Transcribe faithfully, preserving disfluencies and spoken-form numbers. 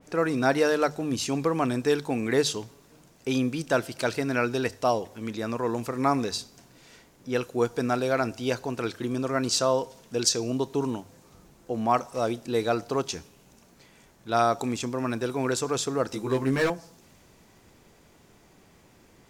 extraordinaria de la Comisión Permanente del Congreso e invita al Fiscal General del Estado, Emiliano Rolón Fernández, y al Juez Penal de Garantías contra el Crimen Organizado del segundo turno, Omar David Legal Troche. La Comisión Permanente del Congreso resuelve artículo primero.